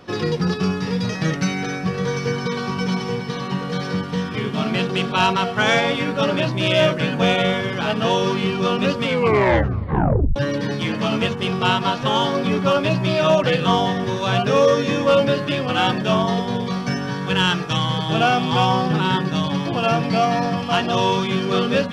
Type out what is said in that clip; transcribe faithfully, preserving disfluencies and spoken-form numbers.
You're gonna miss me by my prayer, you're gonna miss me everywhere. I know you will miss me. You're gonna miss me by my song, you're gonna miss me all day long. Oh, I know you will miss me when I'm gone. When I'm gone, when I'm gone, when I'm gone, when I'm gone. I know you will miss me.